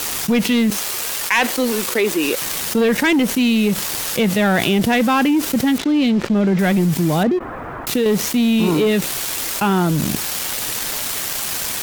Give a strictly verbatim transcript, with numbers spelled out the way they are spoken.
which is absolutely crazy. So they're trying to see if there are antibodies potentially in Komodo dragon blood to see mm. if um,